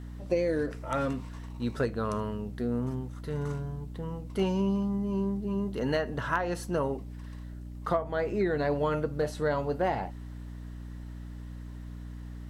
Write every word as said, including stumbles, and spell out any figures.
There, um, you play gong, doom, doom, doom, ding, ding, ding, and that highest note caught my ear, and I wanted to mess around with that.